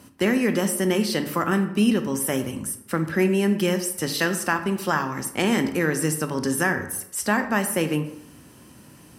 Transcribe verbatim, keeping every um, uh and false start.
They're your destination for unbeatable savings, from premium gifts to show-stopping flowers and irresistible desserts. Start by saving